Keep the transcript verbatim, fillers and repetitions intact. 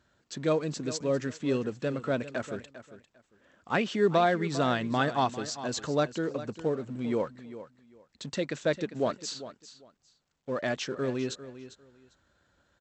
to go into this larger field of democratic effort. I hereby resign my office as Collector of the Port of New York, to take effect at once, or at your earliest